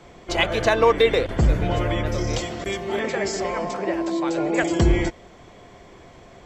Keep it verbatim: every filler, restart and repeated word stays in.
Jackie Chan loaded.